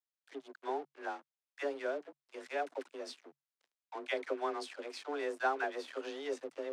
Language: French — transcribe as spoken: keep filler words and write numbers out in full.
Uniquement la période des réappropriations. En quelques mois d'insurrection, les armes avaient surgi et s'étaient